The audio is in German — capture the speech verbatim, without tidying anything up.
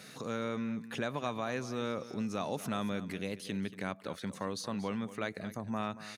ähm, clevererweise unser Aufnahmegerätchen mitgehabt auf dem Forest Son. Wollen wir vielleicht einfach mal